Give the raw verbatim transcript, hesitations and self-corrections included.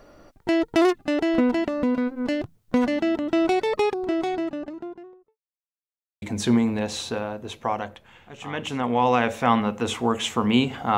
Consuming this, uh, this product. I should mention that while I have found that this works for me, uh,